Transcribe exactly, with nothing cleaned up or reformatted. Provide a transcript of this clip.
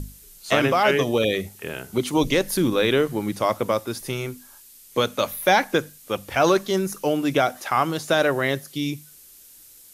So and by the way, yeah. which we'll get to later when we talk about this team, but the fact that the Pelicans only got Thomas Satoransky